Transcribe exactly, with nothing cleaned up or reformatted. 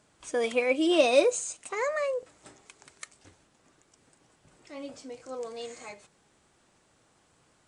So here he is. Come on. I need to make a little name tag.